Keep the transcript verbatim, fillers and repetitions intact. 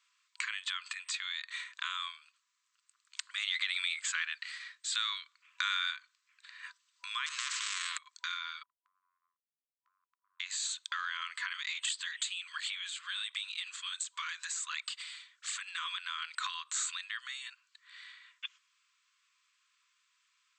kind of jumped into it. Um, man, you're getting me excited. So, uh, my nephew, uh, is around kind of age thirteen, where he was really being influenced by this, like, phenomenon called Slender Man.